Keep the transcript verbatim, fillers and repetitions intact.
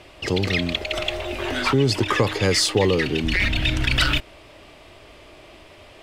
And as soon as the croc has swallowed and